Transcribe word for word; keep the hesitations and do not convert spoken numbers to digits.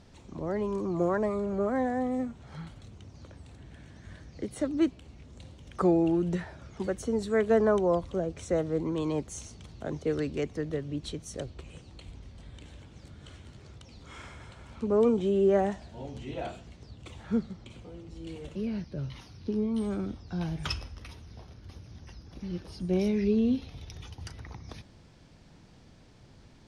Morning, morning, morning. It's a bit cold, but since we're gonna walk like seven minutes until we get to the beach, it's okay. Bom dia. Bom dia. Bom dia. Yeah, to. Tingnan yung araw. It's very